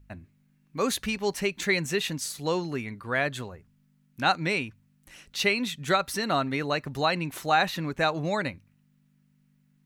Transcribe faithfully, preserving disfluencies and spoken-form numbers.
Most people take transition slowly and gradually. Not me. Change drops in on me like a blinding flash and without warning.